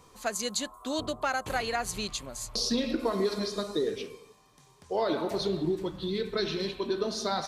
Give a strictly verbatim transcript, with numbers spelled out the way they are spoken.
Fazia de tudo para atrair as vítimas. Sempre com a mesma estratégia. Olha, vou fazer um grupo aqui para a gente poder dançar.